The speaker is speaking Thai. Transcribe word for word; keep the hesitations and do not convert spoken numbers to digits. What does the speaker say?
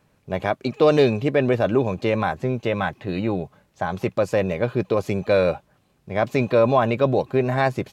นะครับอีกตัวหนึ่งที่เป็นบริษัทลูกของ J-Mart ซึ่ง J-Mart ถืออยู่ สามสิบเปอร์เซ็นต์ เนี่ยก็คือตัวซิงเกอร์นะครับซิงเกอร์เมื่อวานนี้ก็บวกขึ้นห้าสิบ